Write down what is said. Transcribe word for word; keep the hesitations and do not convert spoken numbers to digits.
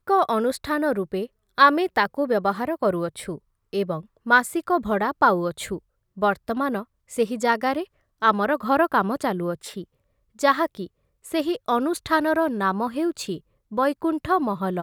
ଏକ ଅନୁଷ୍ଠାନ ରୂପେ ଆମେ ତାକୁ ବ୍ୟବହାର କରୁଅଛୁ ଏବଂ ମାସିକ ଭଡ଼ା ପାଉଅଛୁ । ବର୍ତ୍ତମାନ ସେହି ଜାଗାରେ ଆମର ଘର କାମ ଚାଲୁଅଛି, ଯାହାକି ସେହି ଅନୁଷ୍ଠାନର ନାମ ହେଉଛି ବୈକୁଣ୍ଠ ମହଲ ।